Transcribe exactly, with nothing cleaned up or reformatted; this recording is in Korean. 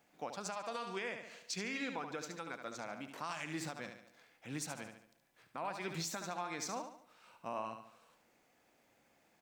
천사가 떠난 후에 제일 먼저 생각났던 사람이 다 엘리사벳, 엘리사벳. 나와 지금 비슷한 상황에서 어,